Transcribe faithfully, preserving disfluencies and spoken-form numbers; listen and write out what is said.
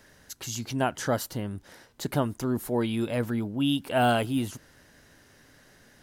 because you cannot trust him to come through for you every week. Uh, he's